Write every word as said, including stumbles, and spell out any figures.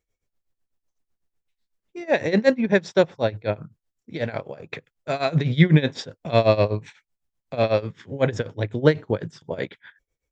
Yeah, and then you have stuff like, um, you know, like, uh, the units of of what is it? Like, liquids, like